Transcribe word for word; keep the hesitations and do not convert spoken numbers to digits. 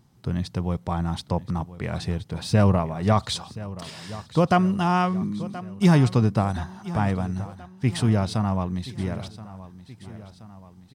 niin sitten voi painaa stop-nappia ja siirtyä seuraavaan jaksoon. Tuota, äh, ihan just otetaan päivän fiksu ja sanavalmis vieras.